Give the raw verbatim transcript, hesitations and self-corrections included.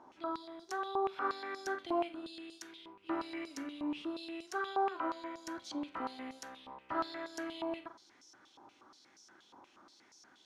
の果てに夕日が落ちて帰る